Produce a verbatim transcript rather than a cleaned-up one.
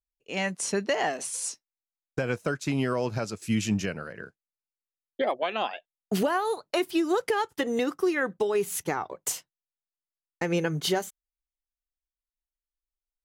into this? That a thirteen-year-old has a fusion generator. Yeah, why not? Well, if you look up the Nuclear Boy Scout, I mean, I'm just